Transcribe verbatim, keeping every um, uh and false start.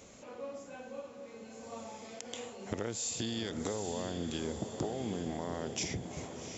россия голландия полный матч